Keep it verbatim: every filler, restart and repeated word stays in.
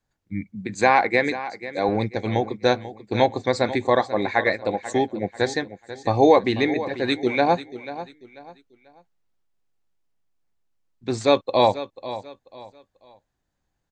م- بتزعق جامد، او انت في الموقف ده، في موقف مثلا في فرح ولا حاجه انت مبسوط ومبتسم، فهو بيلم الداتا دي كلها. بالظبط اه.